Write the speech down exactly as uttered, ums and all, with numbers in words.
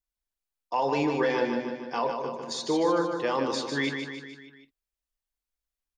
Ali ran out of the store, down the street,